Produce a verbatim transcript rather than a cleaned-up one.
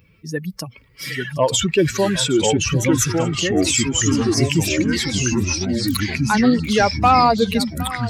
les habitants. Alors, sous quelle forme se présentent ces questions ? Ah non, il n'y a pas de question.